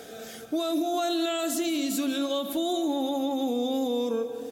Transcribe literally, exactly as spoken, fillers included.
وهو العزيز الغفور.